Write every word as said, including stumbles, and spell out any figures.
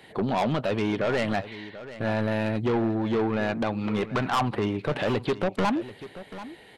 cũng ổn, mà tại vì rõ ràng là, là, là dù dù là đồng nghiệp bên ông thì có thể là chưa tốt lắm,